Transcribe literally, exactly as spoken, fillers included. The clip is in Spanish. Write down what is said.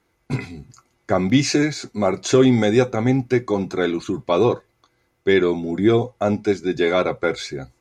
Cambises marchó inmediatamente contra el usurpador, pero murió antes de llegar a Persia.